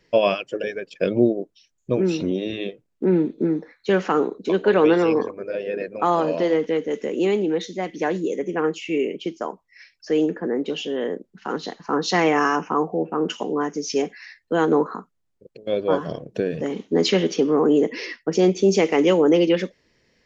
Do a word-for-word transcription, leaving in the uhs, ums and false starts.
啊之类的全部弄齐。嗯嗯，就是防就是各种那种什么的也得弄好。哦，对对对对对，因为你们是在比较野的地方去去走，所以你可能就是防晒防晒呀、啊、防护防虫啊这些都要弄好。都要做好，对对，那确实挺不容易的。我现在听起来感觉我那个就是